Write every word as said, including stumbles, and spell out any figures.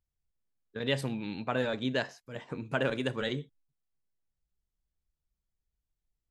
¿Deberías un, un par de vaquitas, por ahí- un par de vaquitas por ahí?